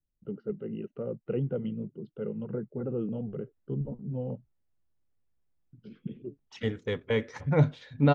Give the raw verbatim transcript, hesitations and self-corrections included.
Tuxtepec y está a treinta minutos, pero no recuerdo el nombre. Tú no, no. Chiltepec. No,